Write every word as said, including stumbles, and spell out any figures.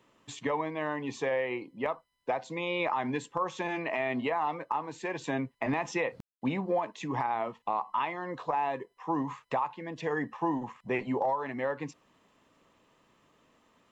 just go in there and you say, yep, that's me. I'm this person. And yeah, I'm, I'm a citizen. And that's it. We want to have uh, ironclad proof, documentary proof that you are an American citizen.